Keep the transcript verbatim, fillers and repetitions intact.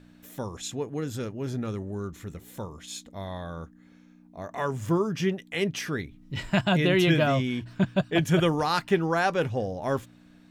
first. What what is a what is another word for the first? Our our, our virgin entry there into you go. the into the Rockin' Rabbit Hole. Our